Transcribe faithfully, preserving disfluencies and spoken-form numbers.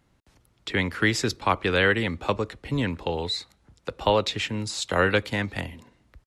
To increase his popularity in public opinion polls, the politicians started a campaign.